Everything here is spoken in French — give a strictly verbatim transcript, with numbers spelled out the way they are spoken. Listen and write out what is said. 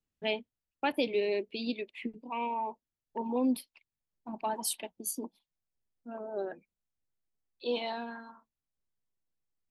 Ouais. Je crois que c'est le pays le plus grand au monde par rapport à la superficie. Euh, et euh,